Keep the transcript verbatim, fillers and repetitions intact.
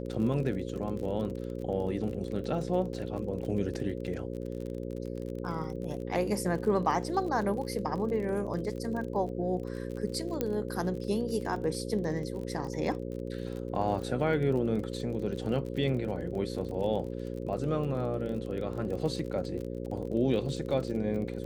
전망대 위주로 한번 어, 이동 동선을 짜서 제가 한번 공유를 드릴게요. 아, 네, 알겠습니다. 그러면 마지막 날은 혹시 마무리를 언제쯤 할 거고 그 친구들 가는 비행기가 몇 시쯤 되는지 혹시 아세요? 아, 제가 알기로는 그 친구들이 저녁 비행기로 알고 있어서 마지막 날은 저희가 한 여섯 시까지 어, 오후 여섯 시까지는 계속